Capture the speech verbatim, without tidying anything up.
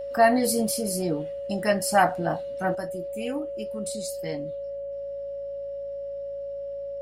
cant és incisiu, incansable, repetitiu i consistent.